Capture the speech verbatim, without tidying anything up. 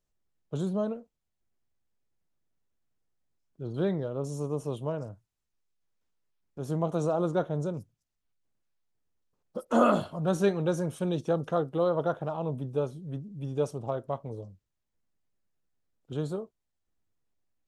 Verstehst du, was ich meine? Deswegen, ja, das ist das, was ich meine. Deswegen macht das alles gar keinen Sinn. Und deswegen, und deswegen finde ich, die haben, glaube ich, aber gar keine Ahnung, wie, das, wie, wie die das mit Hulk machen sollen. Verstehst du?